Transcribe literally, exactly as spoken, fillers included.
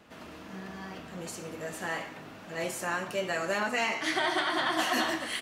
はい、試してみてください。原石さん案件ではございません